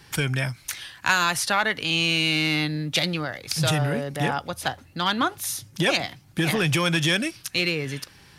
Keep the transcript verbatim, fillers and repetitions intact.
firm now? Uh, I started in January. So January, about, yep. what's that, nine months? Yep. Yeah. Beautiful. Yeah. Enjoying the journey? It is. It's